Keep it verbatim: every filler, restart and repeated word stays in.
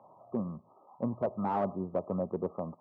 in technologies that can make a difference.